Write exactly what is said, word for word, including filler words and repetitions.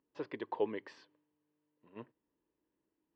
Es gibt ja Comics. Mhm.